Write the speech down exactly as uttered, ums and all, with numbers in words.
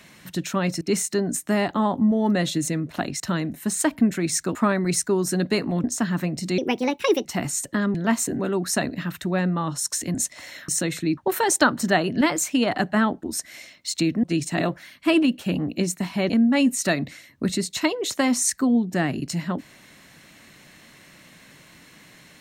To try to distance, there are more measures in place. Time for secondary school, primary schools, and a bit more so having to do regular COVID tests and lesson will also have to wear masks in socially. Well, first up today, let's hear about student detail. Hayley King is the head in Maidstone, which has changed their school day to help